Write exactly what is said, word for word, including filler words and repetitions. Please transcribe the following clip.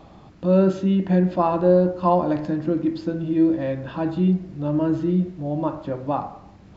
Percy Pennefather Carl Alexander Gibson Hill and Haji Namazie Mohd Javad